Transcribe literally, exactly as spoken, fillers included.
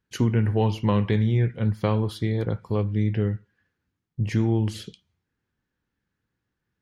Student was Mountaineer and fellow Sierra Club leader Jules